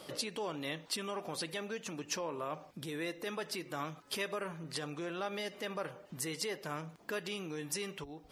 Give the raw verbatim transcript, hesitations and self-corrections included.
Chitone, Chinor Consa Jamgu Chumbuchola, Give Temba Chitan, Keber, Jamgu Lame Tember, Zejetan, Kading Gunzintu,